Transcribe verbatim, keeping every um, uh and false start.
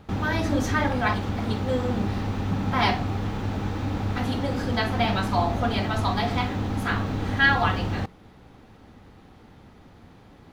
ไม่คือใช่เรามีเวลาอีกอาทิตย์นึงแต่อาทิตย์นึงคือนักแสดงมาซ้อมคนนี้มาซ้อมได้แค่สามห้าวันเองนะ